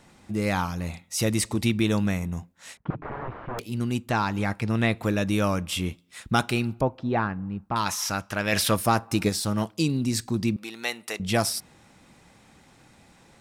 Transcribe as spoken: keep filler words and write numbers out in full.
ideale, sia discutibile o meno, in un'Italia che non è quella di oggi, ma che in pochi anni passa attraverso fatti che sono indiscutibilmente già